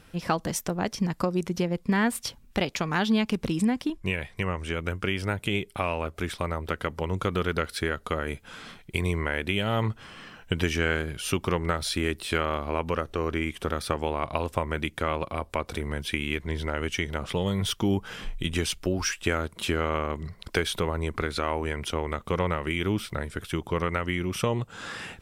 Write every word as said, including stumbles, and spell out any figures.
nechal testovať na covid devätnásť. Prečo? Máš nejaké príznaky? Nie, nemám žiadne príznaky, ale prišla nám taká ponuka do redakcie ako aj iným médiám, že súkromná sieť laboratórií, ktorá sa volá Alfa Medical a patrí medzi jedny z najväčších na Slovensku, ide spúšťať testovanie pre záujemcov na koronavírus, na infekciu koronavírusom.